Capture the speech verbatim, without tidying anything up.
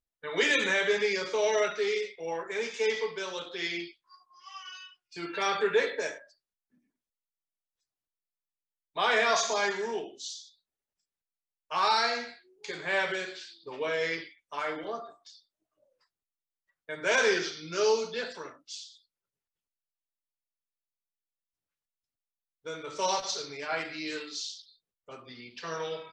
And we didn't have any authority or any capability to contradict that. My house, my rules. I can have it the way I want it. And that is no different than the thoughts and the ideas of the eternal